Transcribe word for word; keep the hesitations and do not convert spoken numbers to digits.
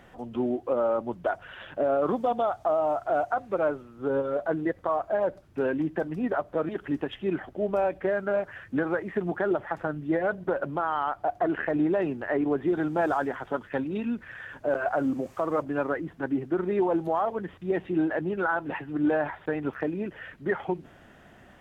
منذ مدة. ربما أبرز اللقاءات لتمهيد الطريق لتشكيل الحكومة كان للرئيس المكلف حسن دياب مع الخليلين، أي وزير المال علي حسن خليل المقرب من الرئيس نبيه بري، والمعاون السياسي للأمين العام لحزب الله حسين الخليل، بحضور